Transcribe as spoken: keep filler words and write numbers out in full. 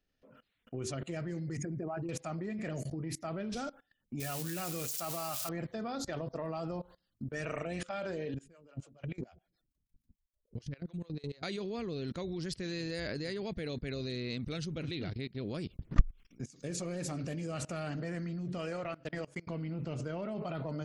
Pues aquí había un Vicente Valles también, que era un jurista belga, y a un lado estaba Javier Tebas y al otro lado Bert Reichard, el C E O de la Superliga. O sea, era como lo de Iowa, lo del caucus este de, de, de Iowa, pero, pero de, en plan Superliga. Qué, qué guay. Eso es, han tenido hasta, en vez de minuto de oro, han tenido cinco minutos de oro para convencer